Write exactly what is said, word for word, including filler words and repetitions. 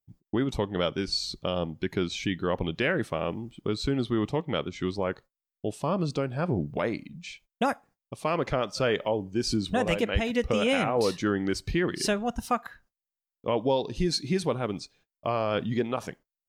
we were talking about this um, because she grew up on a dairy farm. As soon as we were talking about this, she was like, well, farmers don't have a wage. No. A farmer can't say, oh, this is no, what they I get make paid at per the hour end. During this period. So what the fuck? Oh, well, here's here's what happens. Uh, you get nothing.